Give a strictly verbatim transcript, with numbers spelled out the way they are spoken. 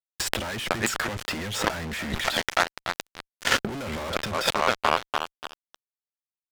des Dreispitz-Quartiers einfügt. Unerwartet